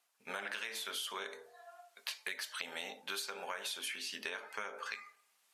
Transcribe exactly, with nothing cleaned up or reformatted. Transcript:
Malgré ce souhait exprimé, deux samouraïs se suicidèrent peu après.